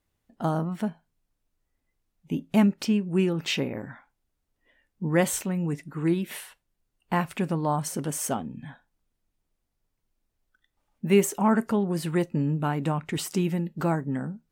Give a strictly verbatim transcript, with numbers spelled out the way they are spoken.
of the empty wheelchair, wrestling with grief after the loss of a son. This article was written by Doctor Stephen Gardner